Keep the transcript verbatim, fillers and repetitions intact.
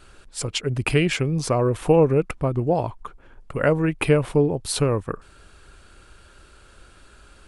Such indications are afforded by the walk to every careful observer.